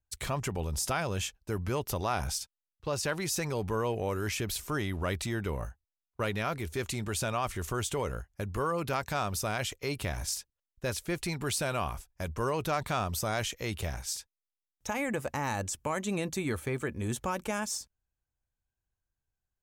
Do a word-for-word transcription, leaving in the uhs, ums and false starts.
Comfortable and stylish, they're built to last. Plus, every single Burrow order ships free right to your door. Right now, get fifteen percent off your first order at burrow.com slash ACAST. That's fifteen percent off at burrow.com slash ACAST. Tired of ads barging into your favorite news podcasts?